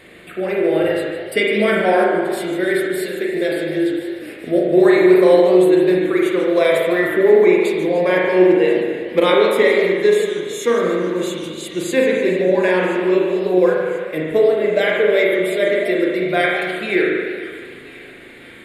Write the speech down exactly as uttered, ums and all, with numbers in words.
twenty-one has taken my heart into some very specific messages. I won't bore you with all those that have been preached over the last three or four weeks and going back over them. But I will tell you that this sermon was specifically born out of the will of the Lord and pulling me back away from Second Timothy back to here.